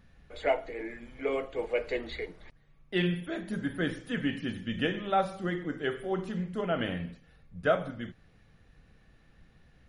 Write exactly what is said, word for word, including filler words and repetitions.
Attract a lot of attention. In fact, the festivities began last week with a four-team tournament dubbed the